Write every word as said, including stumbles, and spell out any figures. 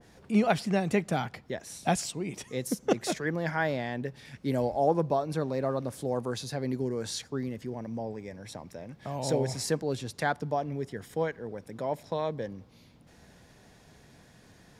You, I've seen that on TikTok. Yes. That's sweet. It's extremely high-end. You know, all the buttons are laid out on the floor versus having to go to a screen if you want a mulligan or something. Oh. So it's as simple as just tap the button with your foot or with the golf club and